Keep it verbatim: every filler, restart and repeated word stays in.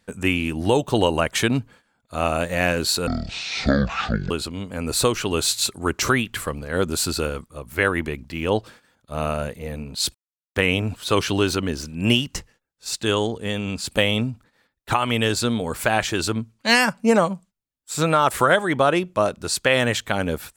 the local election uh, as uh, socialism and the socialists retreat from there. This is a, a very big deal uh, in Spain. Socialism is neat still in Spain. Communism or fascism, eh, you know, this is not for everybody, but the Spanish kind of